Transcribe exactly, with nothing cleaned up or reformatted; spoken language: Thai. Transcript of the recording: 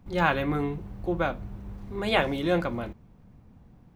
อย่าเลยมึงกูแบบไม่อยากมีเรื่องกับมัน